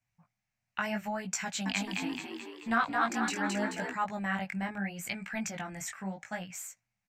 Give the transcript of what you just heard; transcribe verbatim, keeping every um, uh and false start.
I avoid touching anything, not wanting to relive the problematic memories imprinted on this cruel place.